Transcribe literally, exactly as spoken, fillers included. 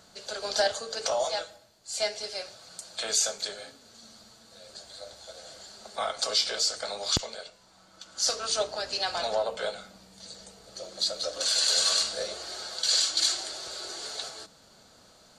E perguntar, Rui Patrícia, C M T V. O que é C M T V? Ah, então esqueça que eu não vou responder. Sobre o jogo com a Dinamarca? Não vale a pena. Então passamos à próxima pergunta.